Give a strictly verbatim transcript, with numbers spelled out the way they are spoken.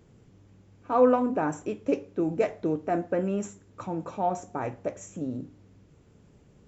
how long does it take to get to Tampines Concourse by taxi